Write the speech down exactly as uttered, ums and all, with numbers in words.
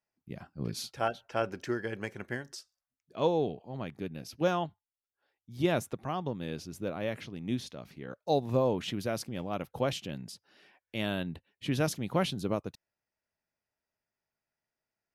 yeah, it was. Did Todd, Todd, the tour guide, make an appearance? Oh, oh my goodness. Well, yes. The problem is, is that I actually knew stuff here. Although she was asking me a lot of questions, and she was asking me questions about the.